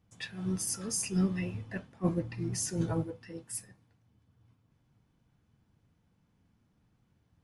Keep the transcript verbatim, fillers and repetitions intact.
Travels so slowly that poverty soon overtakes it.